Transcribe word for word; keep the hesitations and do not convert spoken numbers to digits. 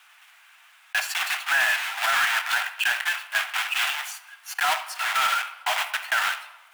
A seated man wearing a black jacket and blue jeans scalps a bird out of the carrot.